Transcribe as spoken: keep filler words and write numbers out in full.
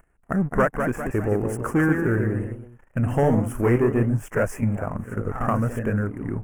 Our breakfast table was cleared early, and Holmes waited in his dressing gown for the promised interview.